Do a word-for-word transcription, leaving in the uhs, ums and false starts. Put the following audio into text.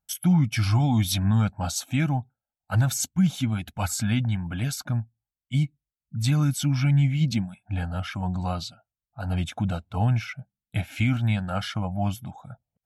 В тую тяжелую земную атмосферу она вспыхивает последним блеском и делается уже невидимой для нашего глаза. Она ведь куда тоньше, эфирнее нашего воздуха.